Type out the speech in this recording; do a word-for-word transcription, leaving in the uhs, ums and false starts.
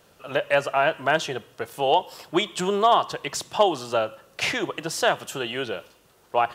as I mentioned before, we do not expose the cube itself to the user, right?